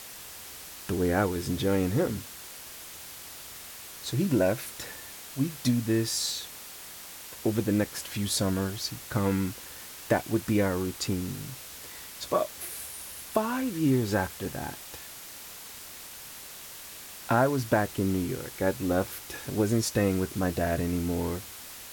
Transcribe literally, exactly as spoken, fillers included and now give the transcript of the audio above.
the way I was enjoying him. So he left. We'd do this over the next few summers. He'd come. That would be our routine. It's about five years after that. I was back in New York. I'd left. I wasn't staying with my dad anymore.